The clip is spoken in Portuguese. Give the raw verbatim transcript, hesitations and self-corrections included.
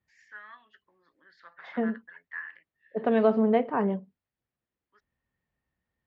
de como eu sou apaixonada pela Itália. Eu também gosto muito da Itália.